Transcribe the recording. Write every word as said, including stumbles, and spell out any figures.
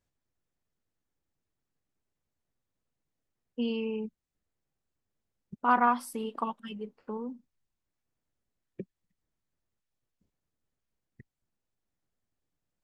Ih, parah sih kalau kayak gitu.